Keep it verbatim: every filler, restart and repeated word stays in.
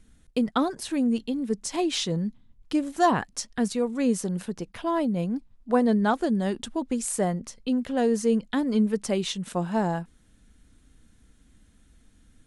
In answering the invitation, give that as your reason for declining, when another note will be sent enclosing an invitation for her.